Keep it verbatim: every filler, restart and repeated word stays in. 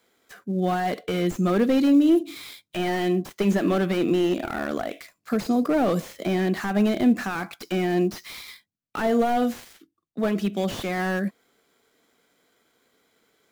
what is motivating me, and things that motivate me are like personal growth and having an impact. And I love when people share